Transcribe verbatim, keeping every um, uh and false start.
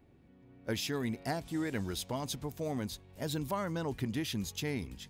assuring accurate and responsive performance as environmental conditions change.